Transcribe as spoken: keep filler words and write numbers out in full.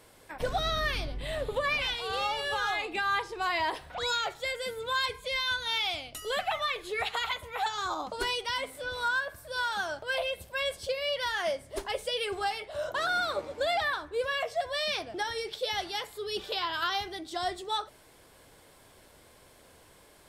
Come on! Wait, oh you! my gosh, Maya! Watch, this is my challenge! Look at my dress, bro! Wait, that's so awesome! Wait, his friends cheering us! I say they win. Oh, Leo, we might actually win! No, you can't. Yes, we can. I am the judge. Well,